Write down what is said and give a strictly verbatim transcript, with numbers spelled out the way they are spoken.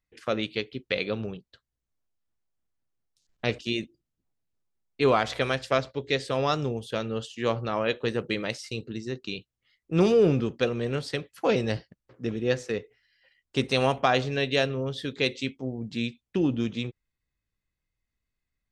falei que aqui pega muito. Aqui eu acho que é mais fácil porque é só um anúncio. Anúncio de jornal é coisa bem mais simples aqui. No mundo, pelo menos sempre foi, né? Deveria ser. Que tem uma página de anúncio que é tipo de tudo, de